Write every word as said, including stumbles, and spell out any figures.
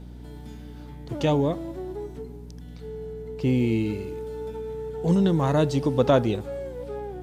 तो क्या हुआ कि उन्होंने महाराज जी को बता दिया